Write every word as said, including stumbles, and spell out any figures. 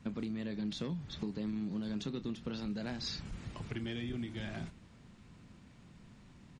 La primera cançó, escoltem una cançó que tu ens presentaràs. La primera i única, eh?